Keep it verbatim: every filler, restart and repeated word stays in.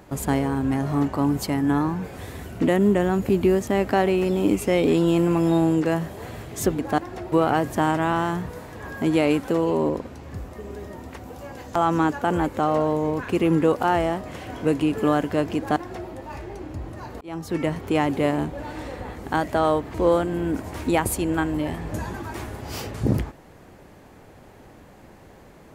Saya Amel Hong Kong Channel, dan dalam video saya kali ini saya ingin mengunggah seputar sebuah acara, yaitu salamatan atau kirim doa ya bagi keluarga kita yang sudah tiada, ataupun yasinan ya.